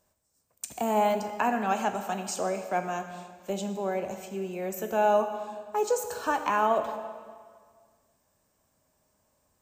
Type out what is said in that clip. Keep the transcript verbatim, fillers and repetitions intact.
And I don't know, I have a funny story from a vision board a few years ago. I just cut out